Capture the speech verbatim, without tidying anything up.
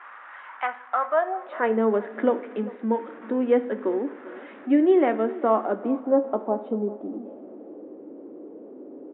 As urban China was cloaked in smoke two years ago, Unilever saw a business opportunity.